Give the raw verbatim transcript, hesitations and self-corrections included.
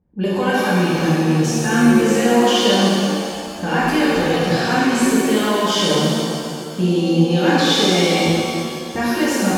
לכל אחד מאיתנו מן הסתם, וזה האושר. קראתי לפרק אחד מסתר האושר, כי נראה שתכלס